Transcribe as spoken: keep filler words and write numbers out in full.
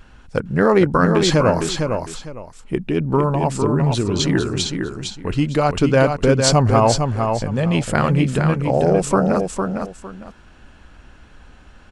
that nearly burned his head off. Head off. Head off. It did burn off the rings of his ears. But he got to that bed somehow, and then he found he'd done it all for nothing.